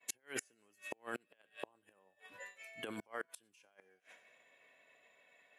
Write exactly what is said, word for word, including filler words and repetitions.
Harrison was born at Bonhill, Dumbartonshire.